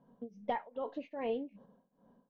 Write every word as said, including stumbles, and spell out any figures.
Is that Doctor Strange?